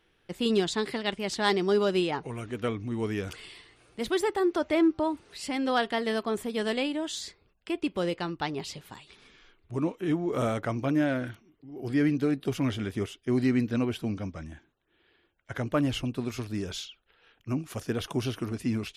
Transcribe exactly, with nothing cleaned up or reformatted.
Veciños, Ángel García Soane, moi bo día. Hola, que tal? Moi bo día. Despois de tanto tempo, sendo alcalde do Concello de Oleiros, que tipo de campaña se fai? Bueno, eu a campaña, o día vinte e oito son as eleccións, eu o día vinte e nove estou en campaña. A campaña son todos os días, non? Facer as cousas que os veciños